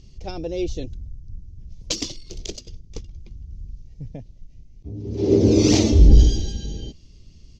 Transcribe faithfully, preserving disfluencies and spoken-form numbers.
combination.